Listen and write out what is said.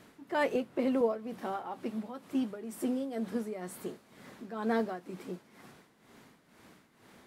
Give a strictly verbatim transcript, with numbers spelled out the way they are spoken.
का एक पहलू और भी था, आप एक बहुत ही बड़ी सिंगिंग एंथुजियास्ट थी, गाना गाती थी।